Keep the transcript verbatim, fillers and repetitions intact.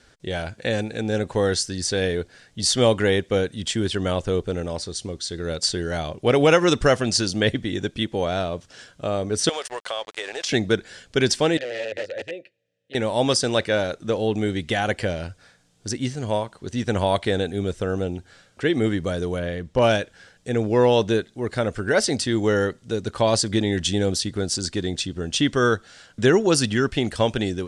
Yeah, and and then of course you say you smell great, but you chew with your mouth open and also smoke cigarettes, so you're out. What, whatever the preferences may be that people have, um, it's so much more complicated and interesting. But but it's funny to me because I think, you know, almost in like a the old movie Gattaca, was it Ethan Hawke with Ethan Hawke in it, and Uma Thurman? Great movie, by the way, but in a world that we're kind of progressing to where the, the cost of getting your genome sequence is getting cheaper and cheaper. There was a European company that